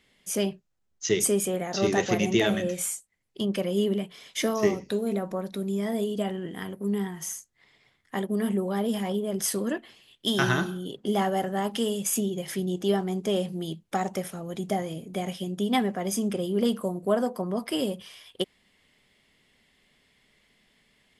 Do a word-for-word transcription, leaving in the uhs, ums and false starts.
Sí, Sí, sí, sí, la sí, Ruta cuarenta definitivamente. es increíble. Yo Sí. tuve la oportunidad de ir a al- algunas, algunos lugares ahí del sur Ajá. y la verdad que sí, definitivamente es mi parte favorita de, de Argentina, me parece increíble y concuerdo con vos que